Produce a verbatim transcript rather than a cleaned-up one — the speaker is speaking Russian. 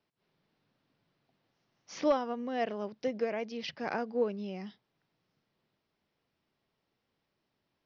Слава Мэрлоу, ты городишко агония.